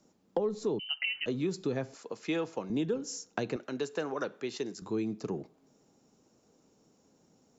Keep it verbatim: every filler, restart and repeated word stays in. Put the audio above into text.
Also, I used to have a fear for needles. I can understand what a patient is going through.